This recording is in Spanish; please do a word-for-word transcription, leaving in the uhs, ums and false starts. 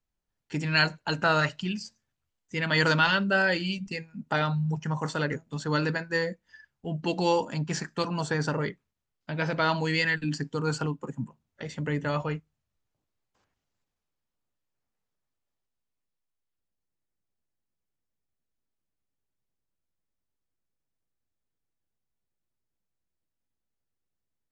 que tienen al- alta skills, tiene mayor demanda y tienen, pagan mucho mejor salario. Entonces igual depende un poco en qué sector uno se desarrolle. Acá se paga muy bien el sector de salud, por ejemplo. Ahí siempre hay trabajo ahí.